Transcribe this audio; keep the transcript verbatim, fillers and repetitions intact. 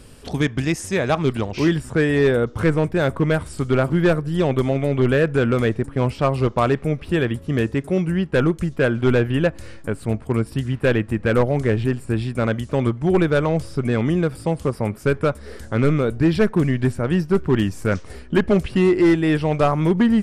trouvé blessé à l'arme blanche. Oui, il serait euh, présenté à un commerce de la rue Verdi en demandant de l'aide. L'homme a été pris en charge par les pompiers. La victime a été conduite à l'hôpital de la ville. Son pronostic vital était alors engagé. Il s'agit d'un habitant de Bourg-les-Valences, né en mille neuf cent soixante-sept. Un homme déjà connu des services de police. Les pompiers et les gendarmes mobilisés